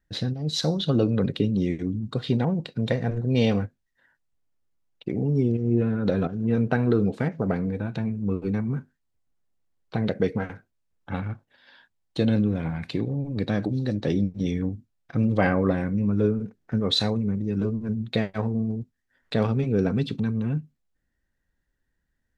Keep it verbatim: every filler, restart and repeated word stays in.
sẽ nói xấu sau lưng đồ này kia nhiều, có khi nói anh cái anh cũng nghe mà, kiểu như ờ, đại loại như anh tăng lương một phát là bằng người ta tăng mười năm á, tăng đặc biệt mà. À, cho nên là kiểu người ta cũng ganh tị nhiều. Anh vào làm nhưng mà lương anh vào sau, nhưng mà bây giờ lương anh cao hơn, cao hơn mấy người làm mấy chục năm nữa.